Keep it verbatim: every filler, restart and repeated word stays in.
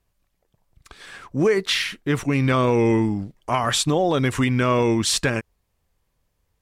which, if we know Arsenal and if we know Stan